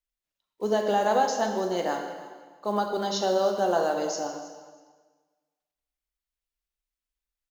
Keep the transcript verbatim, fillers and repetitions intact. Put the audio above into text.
Ho declarava Sangonera, com a coneixedor de la devesa.